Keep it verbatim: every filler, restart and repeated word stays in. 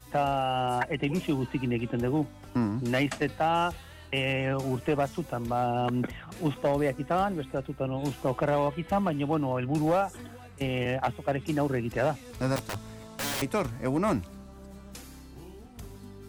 Ta, eta ilusio guztikin egiten dugu. Mm. Naiz eta e, urte batzutan, ba, usta hobeak izan, beste batzutan usta okerragoak izan, baina, bueno, helburua e, azokarekin aurre egitea da. Ederto. Aitor, egunon?